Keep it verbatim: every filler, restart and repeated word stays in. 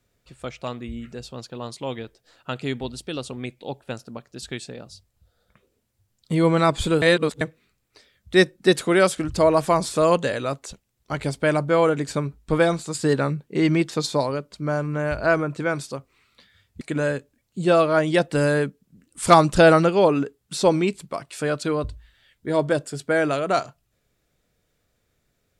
i första hand i det svenska landslaget. Han kan ju både spela som mitt- och vänsterback, det ska ju sägas. Jo, men absolut. Det, det tror jag skulle tala för hans fördel, att han kan spela både liksom på vänstersidan i mittförsvaret, men eh, även till vänster. Det skulle göra en jätteframträdande roll som mittback, för jag tror att vi har bättre spelare där.